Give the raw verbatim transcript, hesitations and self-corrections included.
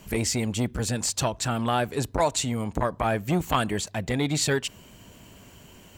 A C M G Presents Talk Time Live is brought to you in part by Viewfinder's Identity Search.